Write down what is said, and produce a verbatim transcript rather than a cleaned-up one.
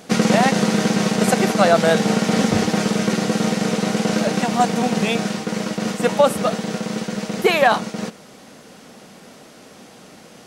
هيك مسكتنا يا مان. كمان دومدي سي بوسبل. Tia!